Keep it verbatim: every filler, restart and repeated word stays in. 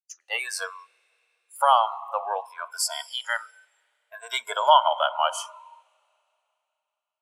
Judaism from the worldview of the Sanhedrin, and they didn't get along all that much.